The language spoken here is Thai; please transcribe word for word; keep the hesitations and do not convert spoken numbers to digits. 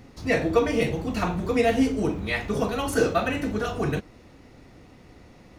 เนี่ยกูก็ไม่เห็นเพราะกูทำกูก็มีหน้าที่อุ่นไงทุกคนก็ต้องเสิร์ฟป่ะไม่ได้ถึงกูต้องอุ่นนะ